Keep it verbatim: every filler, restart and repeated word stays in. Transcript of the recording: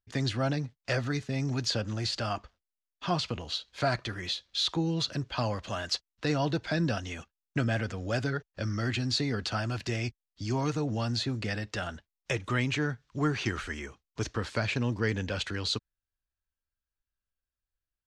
things running, everything would suddenly stop. Hospitals, factories, schools, and power plants, they all depend on you. No matter the weather, emergency, or time of day, you're the ones who get it done. At Grainger, we're here for you with professional-grade industrial support.